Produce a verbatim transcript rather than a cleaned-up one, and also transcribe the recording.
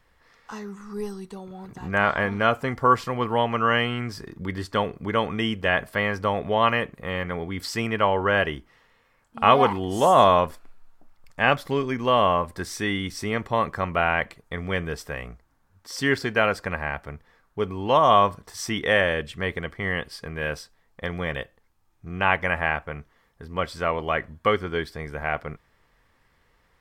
I really don't want that. Now, and nothing personal with Roman Reigns. We just don't. We don't need that. Fans don't want it, and we've seen it already. Yes. I would love, absolutely love, to see C M Punk come back and win this thing. Seriously doubt it's going to happen. Would love to see Edge make an appearance in this and win it. Not going to happen. As much as I would like both of those things to happen.